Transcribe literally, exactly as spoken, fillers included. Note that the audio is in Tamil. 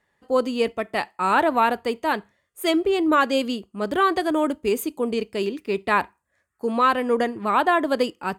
போது ஏற்பட்ட ஆரவாரத்தைத்தான் செம்பியன் மாதேவி மதுராந்தகனோடு பேசிக் கொண்டிருக்கையில் கேட்டார். குமாரனுடன் வாதாடுவதை